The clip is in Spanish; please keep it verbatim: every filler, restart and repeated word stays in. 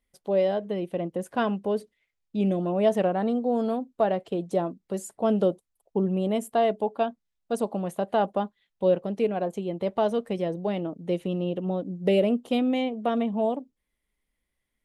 pueda de diferentes campos y no me voy a cerrar a ninguno para que ya, pues cuando culmine esta época, pues o como esta etapa, poder continuar al siguiente paso que ya es bueno, definir, ver en qué me va mejor